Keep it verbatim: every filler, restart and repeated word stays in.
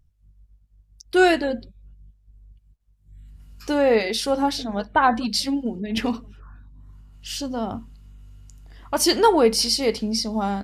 对对对，说她是什么大地之母那种。是的，而且那我也其实也挺喜欢